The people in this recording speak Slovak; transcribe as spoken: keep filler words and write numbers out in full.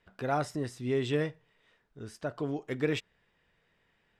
krásne svieže, s takovou egreš.